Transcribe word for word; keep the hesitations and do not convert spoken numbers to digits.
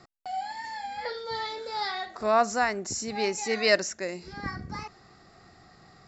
казань себе сибирской